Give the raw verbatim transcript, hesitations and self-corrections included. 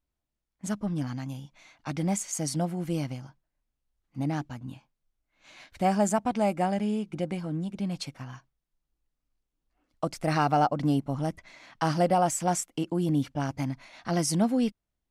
Zapomněla na něj a dnes se znovu vyjevil. Nenápadně. V téhle zapadlé galerii, kde by ho nikdy nečekala. Odtrhávala od něj pohled a hledala slast i u jiných pláten, ale znovu ji